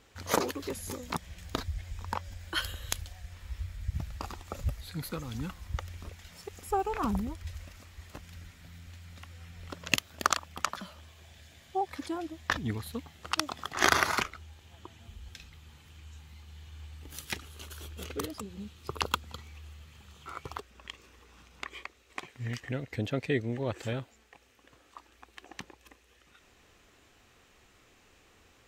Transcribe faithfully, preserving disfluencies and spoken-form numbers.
모르겠어. 생쌀 아니야? 생쌀은 아니야. 어, 괜찮은데? 익었어? 응. 끓여서 먹는 네, 그냥 괜찮게 익은 것 같아요.